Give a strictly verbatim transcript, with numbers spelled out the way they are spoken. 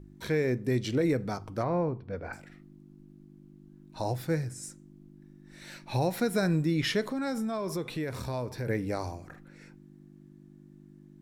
خ دجله بغداد ببر. حافظ حافظ اندیشه کن از نازکی خاطر یار.